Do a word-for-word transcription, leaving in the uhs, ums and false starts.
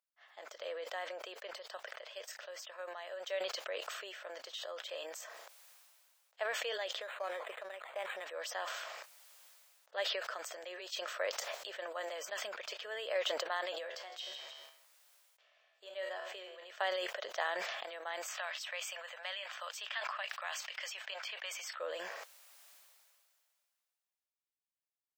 And today we're diving deep into a topic that hits close to home, my own journey to break free from the digital chains. Ever feel like your phone has become an extension of yourself? Like you're constantly reaching for it, even when there's nothing particularly urgent demanding your attention? You know that feeling when you finally put it down and your mind starts racing with a million thoughts you can't quite grasp because you've been too busy scrolling.